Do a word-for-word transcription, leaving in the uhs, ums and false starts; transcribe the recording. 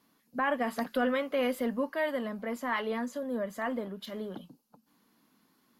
Vargas actualmente es el booker de la empresa Alianza Universal de Lucha Libre.